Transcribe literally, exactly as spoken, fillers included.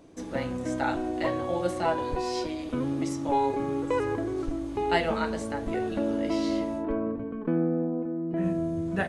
Explain stuff, and all of a sudden she responds, "I don't understand your English." The